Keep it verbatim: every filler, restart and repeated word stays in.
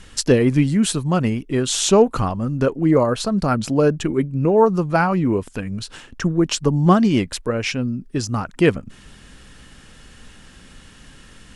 Today, the use of money is so common that we are sometimes led to ignore the value of things to which the money expression is not given.